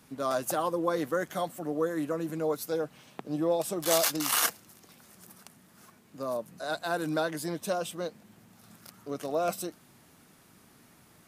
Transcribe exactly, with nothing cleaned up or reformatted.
And, uh, it's out of the way, very comfortable to wear. You don't even know it's there. And you also got the the added magazine attachment with elastic